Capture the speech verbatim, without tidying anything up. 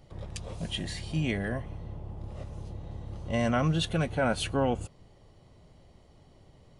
which is here. And I'm just going to kind of scroll through.